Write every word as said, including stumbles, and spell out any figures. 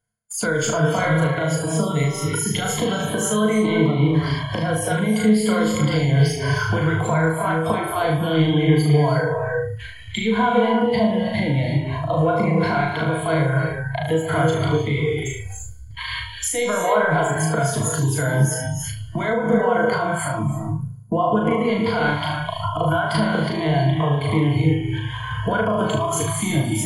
Search on Firelit Best Facilities suggested that a facility in England that has seventy-two storage containers would require five point five million liters of water. Do you have an independent opinion of what the impact of a fire at this project would be? Save Our Water has expressed its concerns. Where would the water come from? What would be the impact of that type of demand on the community? What about the toxic fumes?